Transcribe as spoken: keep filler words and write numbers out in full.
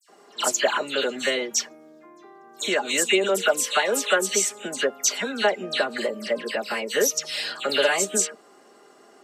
aus der anderen Welt. Ja, wir sehen uns am zweiundzwanzigsten September in Dublin, wenn du dabei bist, und reisen